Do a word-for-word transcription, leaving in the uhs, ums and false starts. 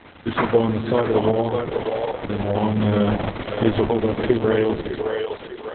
This will go on the side of the wall, then along the, these will hold up two rails.